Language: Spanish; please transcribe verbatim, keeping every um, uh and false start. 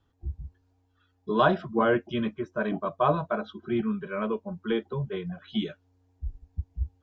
Livewire tiene que estar empapada para sufrir un drenado completo de energía.